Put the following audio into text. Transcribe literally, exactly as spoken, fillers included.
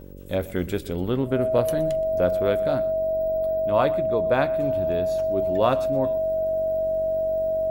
After just a little bit of buffing, that's what I've got. Now I could go back into this with lots more